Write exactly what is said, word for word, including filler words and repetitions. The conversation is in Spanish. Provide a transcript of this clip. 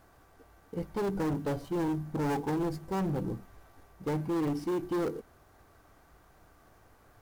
Esta incautación provocó un escándalo, ya que el sitio